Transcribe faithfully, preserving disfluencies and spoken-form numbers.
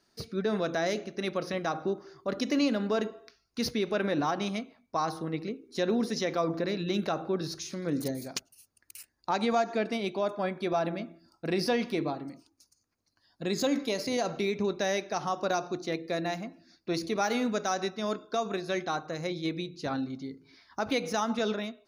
इस वीडियो में बताया कितने परसेंट आपको और कितने नंबर किस पेपर में लाने हैं पास होने के लिए। जरूर से चेकआउट करें, लिंक आपको डिस्क्रिप्शन में मिल जाएगा। आगे बात करते हैं एक और पॉइंट के बारे में, रिजल्ट के बारे में। रिजल्ट कैसे अपडेट होता है, कहाँ पर आपको चेक करना है, तो इसके बारे में बता देते हैं और कब रिजल्ट आता है ये भी जान लीजिए। आपके एग्ज़ाम चल रहे हैं,